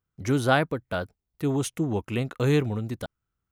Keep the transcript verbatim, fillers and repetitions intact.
ज्यो जाय पडटात, त्यो वस्तू व्हंकलेक अहेर म्हुणून दितात.